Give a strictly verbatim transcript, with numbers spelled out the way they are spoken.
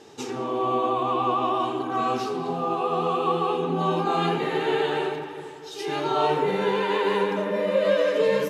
Я прошло много лет, человек